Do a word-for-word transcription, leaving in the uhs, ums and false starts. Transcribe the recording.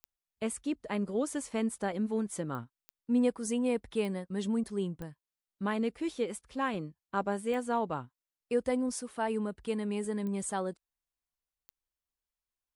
Es gibt ein großes Fenster im Wohnzimmer. Minha cozinha é pequena, mas muito limpa. Meine Küche ist klein, aber sehr sauber. Eu tenho um sofá e uma pequena mesa na minha sala.